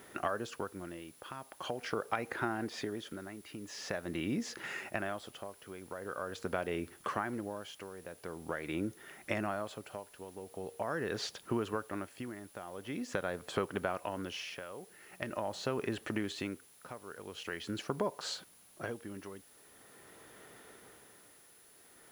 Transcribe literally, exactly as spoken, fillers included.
an artist working on a pop culture icon series from the nineteen seventies. And I also talked to a writer-artist about a crime noir story that they're writing. And I also talked to a local artist who has worked on a few anthologies that I've spoken about on the show, and also is producing cover illustrations for books. I hope you enjoyed.